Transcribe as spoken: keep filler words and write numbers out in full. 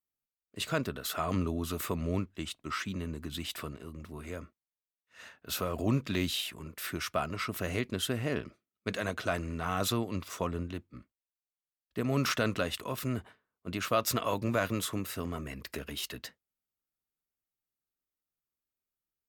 Ich kannte das harmlose, vom Mondlicht beschienene Gesicht von irgendwoher. Es war rundlich und für spanische Verhältnisse hell, mit einer kleinen Nase und vollen Lippen. Der Mund stand leicht offen und die schwarzen Augen waren zum Firmament gerichtet.